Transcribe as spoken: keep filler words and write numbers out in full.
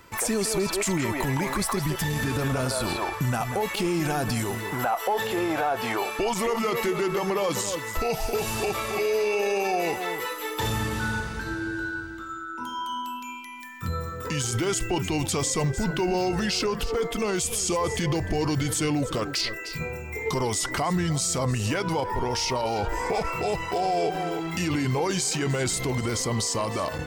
Ceo svet čuje koliko ste bitni Deda Mrazu na OK Radio. Na OK Radio. Pozdravljate Deda Mraz. Ho, ho, ho, ho. Iz Despotovca sam putovao više od petnaest sati do porodice Lukač. Kroz kamin sam jedva prošao. Ho, ho, ho. Illinois je mesto gde sam sada.